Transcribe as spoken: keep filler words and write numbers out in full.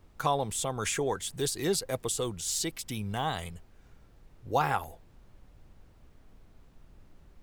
Column Summer Shorts. This is episode sixty-nine. Wow.